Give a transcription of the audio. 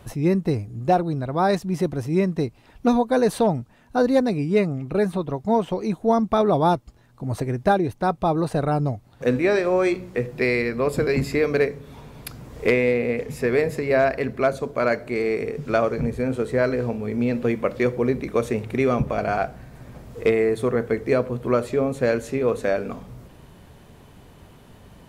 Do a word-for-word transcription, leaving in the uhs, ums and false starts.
Presidente Darwin Narváez, vicepresidente. Los vocales son Adriana Guillén, Renzo Troncoso y Juan Pablo Abad. Como secretario está Pablo Serrano. El día de hoy, este doce de diciembre, eh, se vence ya el plazo para que las organizaciones sociales o movimientos y partidos políticos se inscriban para eh, su respectiva postulación, sea el sí o sea el no.